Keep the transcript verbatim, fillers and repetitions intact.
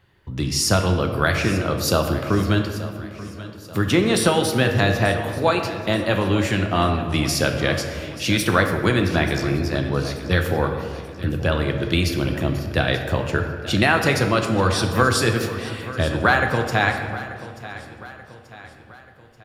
The subtle aggression of self-improvement. Virginia Sole-Smith has had quite an evolution on these subjects. She used to write for women's magazines and was therefore in the belly of the beast when it comes to diet culture. She now takes a much more subversive and radical tack